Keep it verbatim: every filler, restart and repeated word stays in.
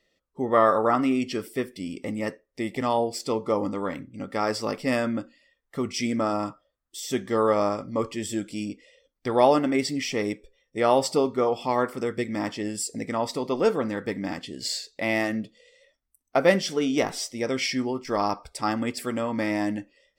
who are around the age of fifty, and yet they can all still go in the ring. You know, guys like him, Kojima, Segura, Mochizuki, they're all in amazing shape. They all still go hard for their big matches, and they can all still deliver in their big matches. And eventually, yes, the other shoe will drop. Time waits for no man.